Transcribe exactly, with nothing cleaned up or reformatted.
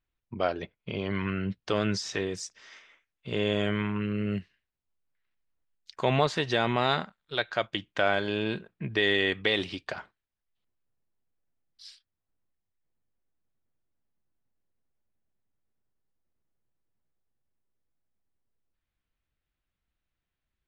Vale. Entonces, em, ¿cómo se llama la capital de Bélgica?